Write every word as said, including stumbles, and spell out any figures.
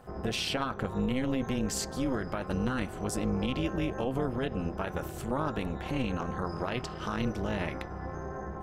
The shock of nearly being skewered by the knife was immediately overridden by the throbbing pain on her right hind leg.